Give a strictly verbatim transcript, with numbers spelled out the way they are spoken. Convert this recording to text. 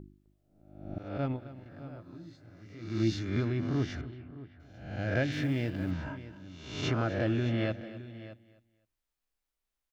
Вызвелый прочерк. Дальше медленно, чем отдаленнее.